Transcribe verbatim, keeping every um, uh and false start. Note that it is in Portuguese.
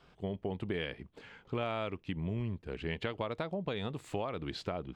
com ponto b r. Claro que muita gente agora está acompanhando fora do estado